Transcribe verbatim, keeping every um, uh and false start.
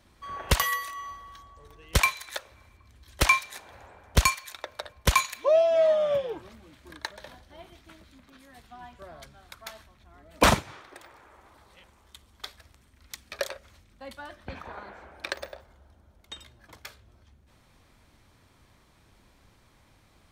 They both did, Josh.